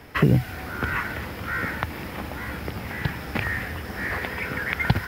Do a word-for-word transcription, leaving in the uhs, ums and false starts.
ठीक है।